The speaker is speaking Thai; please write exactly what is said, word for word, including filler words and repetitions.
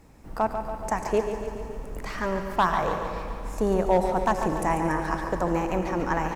ก็จากที่ทางฝ่าย ซี อี โอ เขาตัดสินใจมาค่ะคือตรงนี้เอ็มทำอะไร